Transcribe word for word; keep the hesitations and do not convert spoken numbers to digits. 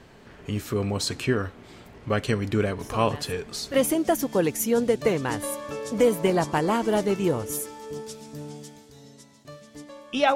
and you feel more secure. Why can't we do that with politics? Presenta su colección de temas desde la palabra de Dios.